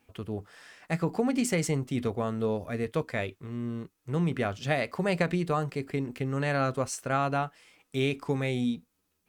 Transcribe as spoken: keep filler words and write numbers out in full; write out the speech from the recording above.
tu. Ecco, come ti sei sentito quando hai detto ok, mh, non mi piace, cioè come hai capito anche che, che non era la tua strada e come hai